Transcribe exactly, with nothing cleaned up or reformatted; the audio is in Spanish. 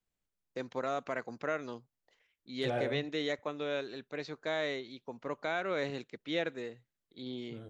temporada para comprar, ¿no? Y el que Claro. vende ya cuando el, el precio cae y compró caro es el que pierde. Y,